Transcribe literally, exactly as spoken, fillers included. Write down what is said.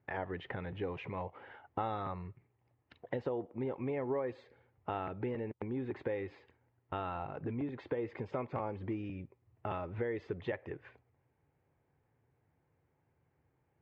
average kind of Joe Schmo. Um, and so me, me and Royce, uh, being in the music space, uh, the music space can sometimes be uh, very subjective.